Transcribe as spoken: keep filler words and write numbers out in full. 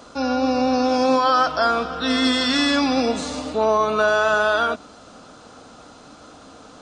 وأقيموا الصلاة